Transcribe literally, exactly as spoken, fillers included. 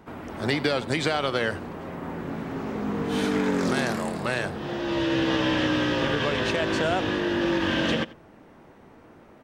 And he doesn't. He's out of there. Man, oh, man. Everybody checks up.